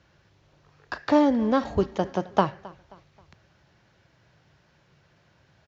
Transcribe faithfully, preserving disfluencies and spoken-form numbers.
какая нахуй та та та